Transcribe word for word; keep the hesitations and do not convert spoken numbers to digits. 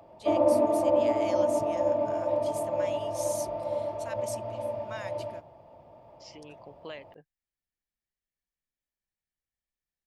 Jackson seria ela, assim, a, a artista mais, sabe, assim, performática? Sim, completa.